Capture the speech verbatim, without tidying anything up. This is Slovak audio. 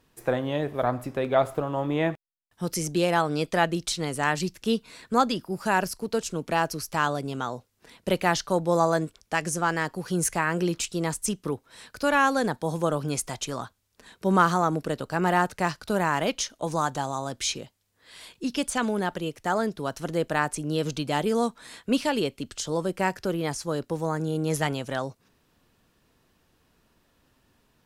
strene v rámci tej gastronómie. Hoci zbieral netradičné zážitky, mladý kuchár skutočnú prácu stále nemal. Prekážkou bola len tzv. Kuchynská angličtina z Cypru, ktorá ale na pohovoroch nestačila. Pomáhala mu preto kamarátka, ktorá reč ovládala lepšie. I keď sa mu napriek talentu a tvrdej práci nevždy darilo, Michal je typ človeka, ktorý na svoje povolanie nezanevrel.